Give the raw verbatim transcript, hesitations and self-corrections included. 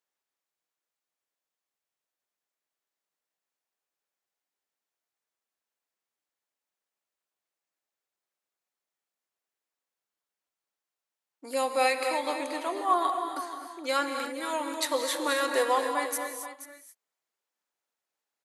Ya, belki olabilir ama yani bilmiyorum çalışmaya devam mı et